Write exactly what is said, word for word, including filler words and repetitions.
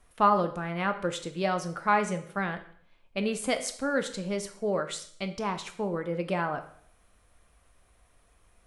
followed by an outburst of yells and cries in front, and he set spurs to his horse and dashed forward at a gallop.